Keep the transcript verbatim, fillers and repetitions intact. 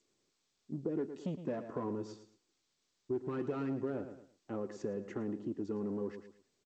You better keep that promise. With my dying breath, Alex said, trying to keep his own emotion.